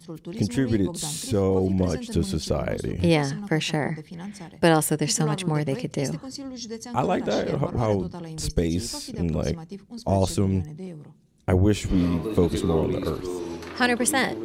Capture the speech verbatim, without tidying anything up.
contributed so much to society. Yeah, for sure. But also there's so much more they could do. I like that, how space and like awesome. I wish we focused more on the earth. one hundred percent.